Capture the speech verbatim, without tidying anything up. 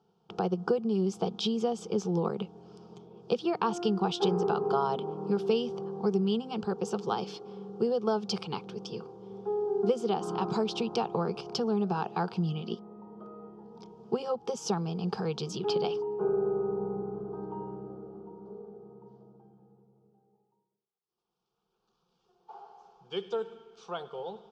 by the good news that Jesus is Lord. If you're asking questions about God, your faith, or the meaning and purpose of life, we would love to connect with you. Visit us at park street dot org to learn about our community. We hope this sermon encourages you today. Viktor Frankl